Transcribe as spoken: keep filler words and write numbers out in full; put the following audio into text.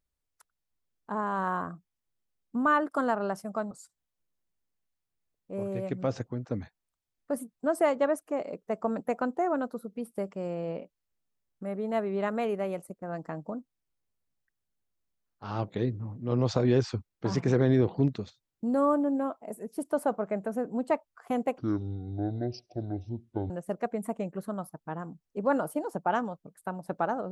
uh, mal con la relación con Dios. ¿Por qué? ¿Qué pasa? Cuéntame. Pues, no sé, ya ves que te, te conté, bueno, tú supiste que me vine a vivir a Mérida y él se quedó en Cancún. Ah, ok, no, no, no sabía eso. Pensé ah. que se habían ido juntos. No, no, no, es, es chistoso porque entonces mucha gente que no nos conoce tan de cerca piensa que incluso nos separamos. Y bueno, sí nos separamos porque estamos separados.